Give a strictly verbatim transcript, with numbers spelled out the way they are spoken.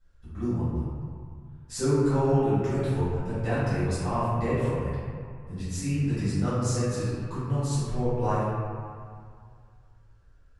The blue one, so cold and dreadful that Dante was half dead from it, and it seemed that his numbed senses could not support life.